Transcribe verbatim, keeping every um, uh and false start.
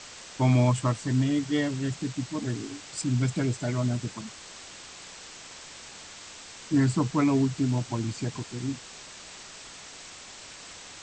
como Schwarzenegger, este tipo de Sylvester Stallone, de cuenta. Eso fue lo último policíaco que vi.